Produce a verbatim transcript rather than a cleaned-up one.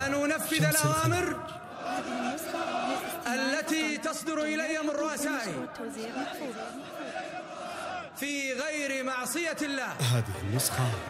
أن أنفذ الأوامر التي تصدر إلي من رؤسائي في غير معصية الله. هذه النسخة